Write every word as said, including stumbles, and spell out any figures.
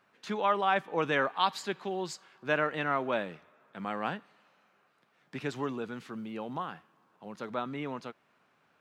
to our life, or they're obstacles that are in our way. Am I right? Because we're living for me, oh my. I want to talk about me. I want to talk